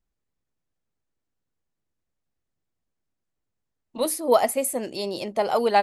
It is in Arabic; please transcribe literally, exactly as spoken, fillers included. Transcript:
بص، هو اساسا يعني انت الاول